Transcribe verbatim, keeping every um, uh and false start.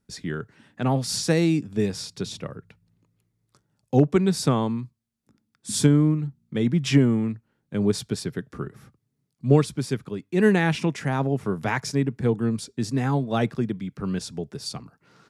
here. And I'll say this to start. Open to some, soon, maybe June, and with specific proof. More specifically, international travel for vaccinated pilgrims is now likely to be permissible this summer.